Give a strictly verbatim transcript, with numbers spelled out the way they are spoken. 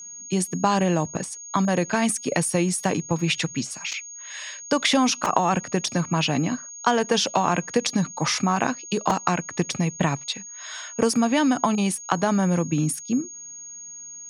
jest Barry Lopez, amerykański eseista i powieściopisarz. To książka o arktycznych marzeniach, ale też o arktycznych koszmarach i o arktycznej prawdzie. Rozmawiamy o niej z Adamem Robińskim,